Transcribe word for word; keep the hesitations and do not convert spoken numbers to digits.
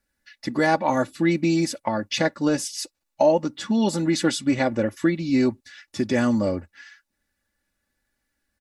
to grab our freebies, our checklists, all the tools and resources we have that are free to you to download.